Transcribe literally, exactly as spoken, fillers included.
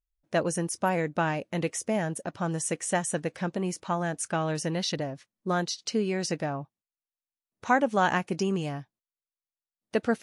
that was inspired by and expands upon the success of the company's Paulant Scholars Initiative, launched two years ago. Part of La Academia. The